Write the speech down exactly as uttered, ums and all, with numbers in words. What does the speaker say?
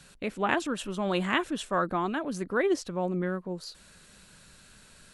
If Lazarus was only half as far gone, that was the greatest of all the miracles.